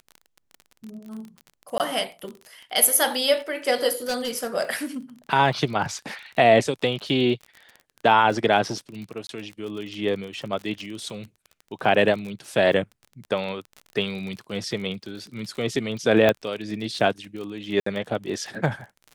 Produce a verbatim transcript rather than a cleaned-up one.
Hum, Correto. Essa eu sabia porque eu tô estudando isso agora. Ah, que massa. É, essa eu tenho que dar as graças para um professor de biologia meu chamado Edilson. O cara era muito fera. Então eu tenho muito conhecimentos, muitos conhecimentos aleatórios e nichados de biologia na minha cabeça.